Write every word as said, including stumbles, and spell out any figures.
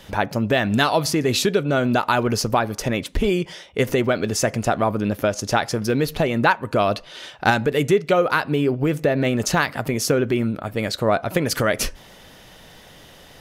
impact on them. Now, obviously, they should have known that I would have survived with ten H P if they went with the second attack rather than the first attack. So it was a misplay in that regard. Uh, but they did go at me with their main attack. I think it's Solar Beam. I think that's correct. I think that's correct.